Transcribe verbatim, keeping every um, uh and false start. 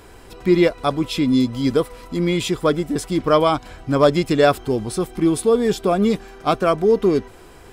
переобучение гидов, имеющих водительские права, на водителей автобусов, при условии, что они отработают